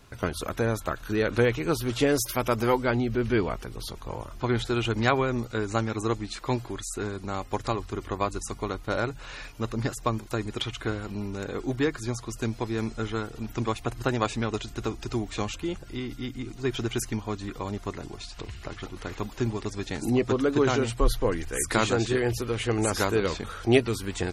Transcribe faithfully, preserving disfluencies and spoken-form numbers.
Na końcu. A teraz tak, do jakiego zwycięstwa ta droga niby była tego Sokoła? Powiem szczerze, że miałem zamiar zrobić konkurs na portalu, który prowadzę w sokole kropka p l, natomiast pan tutaj mnie troszeczkę ubiegł, w związku z tym powiem, że to pytanie właśnie miało dotyczyć tytułu, tytułu książki i, i, i tutaj przede wszystkim chodzi o niepodległość. To, także tutaj to, tym było to zwycięstwo. Niepodległość Rzeczpospolitej, tysiąc dziewięćset osiemnasty rok. Nie do zwycięstwa.